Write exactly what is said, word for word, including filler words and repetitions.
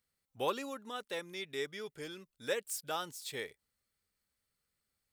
બોલિવૂડમાં તેમની debut film let's dance છે.